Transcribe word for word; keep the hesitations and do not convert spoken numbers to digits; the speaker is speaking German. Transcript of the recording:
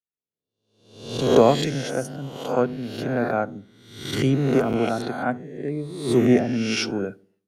dortigen Schwestern betreuten den Kindergarten, trieben die ambulante Krankenpflege sowie eine Schule.